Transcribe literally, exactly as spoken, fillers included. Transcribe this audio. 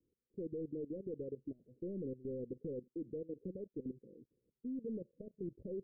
So there's no wonder that it's not performing as well, because it doesn't connect to anything. Even the fucking post